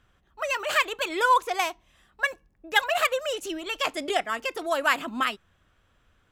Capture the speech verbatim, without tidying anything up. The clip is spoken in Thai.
มันยังไม่ทันได้เป็นลูกฉันเลยมันยังไม่ทันได้มีชีวิตเลยแกจะเดือดร้อนแกจะโวยวายทำไม